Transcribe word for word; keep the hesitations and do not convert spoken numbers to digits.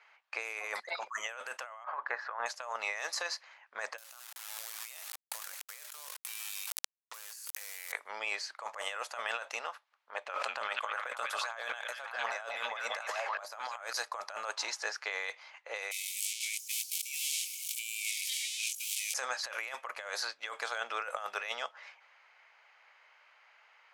que mis compañeros de trabajo que son estadounidenses me tratan muy bien, con respeto, y pues eh, mis compañeros también latinos me tratan también con respeto. Entonces hay una esa comunidad bien bonita. Estamos a veces contando chistes que eh, se me se ríen porque a veces yo que soy hondureño